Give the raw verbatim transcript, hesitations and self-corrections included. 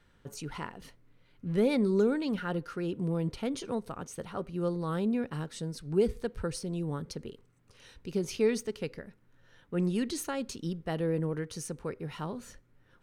you have. Then learning how to create more intentional thoughts that help you align your actions with the person you want to be. Because here's the kicker. When you decide to eat better in order to support your health,